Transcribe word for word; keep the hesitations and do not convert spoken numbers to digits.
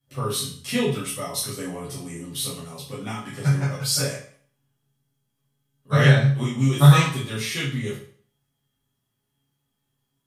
person killed their spouse because they wanted to leave them someone else, but not because they were upset. Right? Okay. We, we would uh-huh. think that there should be a